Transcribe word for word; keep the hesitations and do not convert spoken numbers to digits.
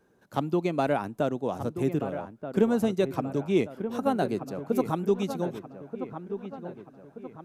감독의 말을 안 따르고 와서 대들어요. 그러면서 이제 감독이 화가 나겠죠. 그래서 감독이 지금